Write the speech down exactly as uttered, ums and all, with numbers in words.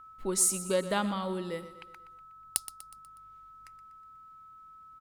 ƒo si gbe damawo le.